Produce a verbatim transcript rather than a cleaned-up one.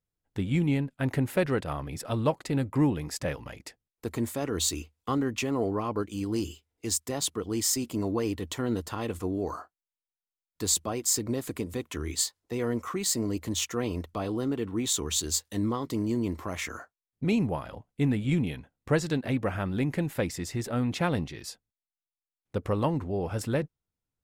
The Union and Confederate armies are locked in a grueling stalemate. The Confederacy, under General Robert E. Lee, is desperately seeking a way to turn the tide of the war. Despite significant victories, they are increasingly constrained by limited resources and mounting Union pressure. Meanwhile, in the Union, President Abraham Lincoln faces his own challenges. The prolonged war has led